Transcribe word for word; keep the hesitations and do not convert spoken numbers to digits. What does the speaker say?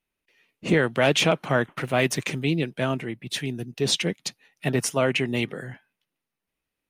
Here, Bradshaw Park provides a convenient boundary between the district and its larger neighbour.